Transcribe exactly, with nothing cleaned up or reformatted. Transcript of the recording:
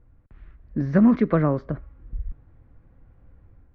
Замолчи, пожалуйста.